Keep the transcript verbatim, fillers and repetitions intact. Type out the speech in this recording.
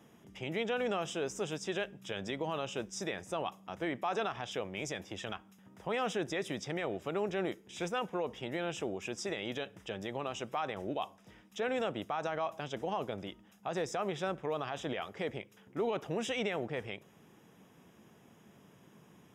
平均帧率呢是四十七帧，整机功耗呢是 七点三瓦啊，对比八加呢还是有明显提升的。同样是截取前面五分钟帧率，十三 Pro 平均呢是五十七点一帧，整机功耗呢是 八点五瓦，帧率呢比八加高，但是功耗更低。而且小米十三 Pro 呢还是 两 K 屏，如果同是 一点五 K 屏。